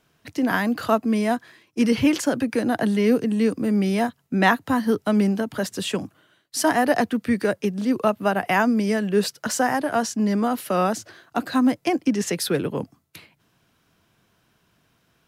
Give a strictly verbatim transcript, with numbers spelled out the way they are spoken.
din egen krop mere. I det hele taget begynder at leve et liv med mere mærkbarhed og mindre præstation. Så er det, at du bygger et liv op, hvor der er mere lyst, og så er det også nemmere for os at komme ind i det seksuelle rum.